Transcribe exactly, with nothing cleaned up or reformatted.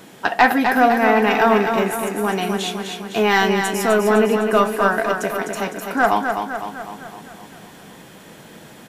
Every curling iron I own is one inch, and so I wanted to go for a different type of curl.